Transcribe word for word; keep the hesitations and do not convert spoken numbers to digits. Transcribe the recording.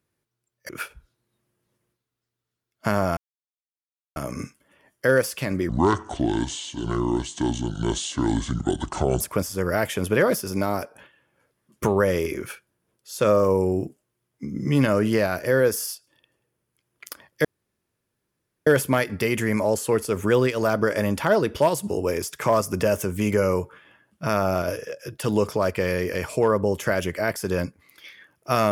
Uh, um, Eris can be reckless, and Eris doesn't necessarily think about the consequences of her actions, but Eris is not brave. So, you know, yeah, Eris, Eris might daydream all sorts of really elaborate and entirely plausible ways to cause the death of Vigo uh, to look like a, a horrible, tragic accident. Um,